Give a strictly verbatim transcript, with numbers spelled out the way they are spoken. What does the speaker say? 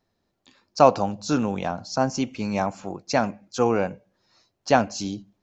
赵同，字汝阳，山西平阳府绛州人，匠籍。